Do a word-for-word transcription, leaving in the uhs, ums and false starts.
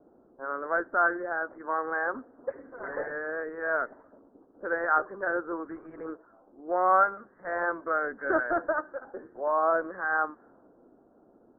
And on the right side we have Yvonne Lamb. Yeah, yeah. Today our competitors will be eating one hamburger. One ham.